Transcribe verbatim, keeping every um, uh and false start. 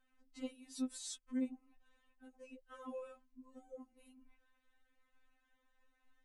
days of spring and the hour morning.